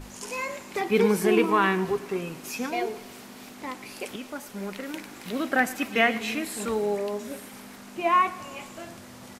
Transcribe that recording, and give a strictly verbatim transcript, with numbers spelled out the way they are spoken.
Теперь мы заливаем вот этим. И посмотрим. Будут расти пять часов. пять.